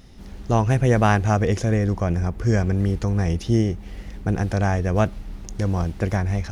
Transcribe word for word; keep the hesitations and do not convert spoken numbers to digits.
ลองให้พยาบาลพาไปเอ็กซเรย์ดูก่อนนะครับเผื่อมันมีตรงไหนที่มันอันตรายแต่ว่าเดี๋ยวหมอจัดการให้ครับ